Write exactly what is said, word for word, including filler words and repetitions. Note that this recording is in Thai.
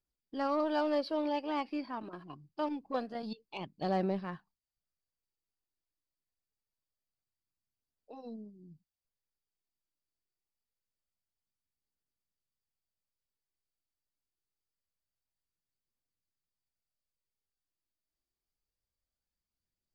แล้วแล้วในช่วงแรกๆที่ทำอะค่ะต้องควรจะยิงแอดอะไรไหมคะอืม